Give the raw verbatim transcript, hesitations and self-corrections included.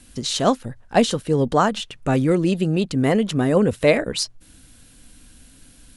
Missus Shelfer, I shall feel obliged by your leaving me to manage my own affairs.